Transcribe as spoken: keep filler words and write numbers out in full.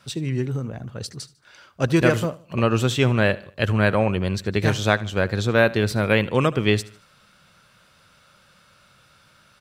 så skal det i virkeligheden være en fristelse. Og, det er derfor, og når du så siger, hun er, at hun er et ordentligt menneske, det kan ja. jo så sagtens være. Kan det så være, at det er sådan rent underbevidst,